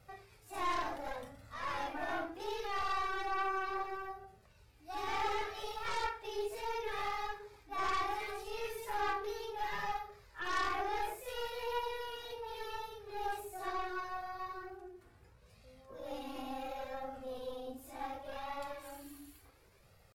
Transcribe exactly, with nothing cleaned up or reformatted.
Tell them I won't be long. They'll be happy to know that as you saw me go, I was singing this song. We'll meet again.